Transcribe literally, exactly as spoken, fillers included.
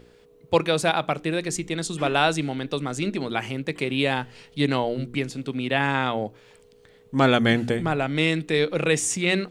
Porque, o sea, a partir de que sí tiene sus baladas y momentos más íntimos, la gente quería, you know, un Pienso en tu mirada o... Malamente. Malamente. Recién,